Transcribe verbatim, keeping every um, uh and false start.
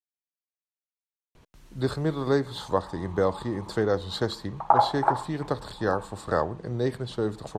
De gemiddelde levensverwachting in België in tweeduizend zestien was circa vierentachtig jaar voor vrouwen en negenenzeventig voor